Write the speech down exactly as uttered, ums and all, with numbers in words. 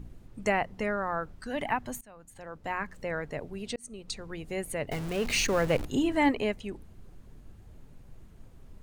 that there are good episodes that are back there that we just need to revisit and make sure that even if you